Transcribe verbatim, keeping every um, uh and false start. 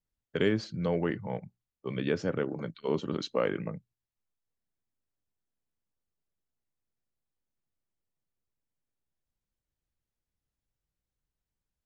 Tres, No Way Home, donde ya se reúnen todos los Spider-Man.